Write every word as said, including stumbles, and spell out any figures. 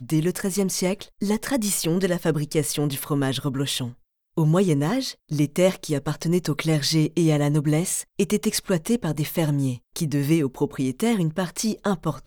Dès le treizième siècle, la tradition de la fabrication du fromage reblochon. Au Moyen-Âge, les terres qui appartenaient au clergé et à la noblesse étaient exploitées par des fermiers, qui devaient aux propriétaires une partie importante